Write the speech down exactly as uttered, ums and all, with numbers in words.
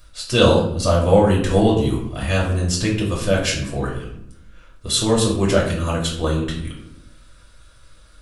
Still, as I have already told you, I have an instinctive affection for you, the source of which I cannot explain to you.